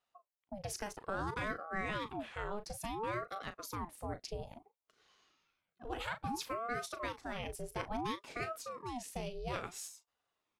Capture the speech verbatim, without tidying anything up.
We discussed all about Rue and how to say no in episode fourteen. What happens for most of my clients is that when they constantly say yes,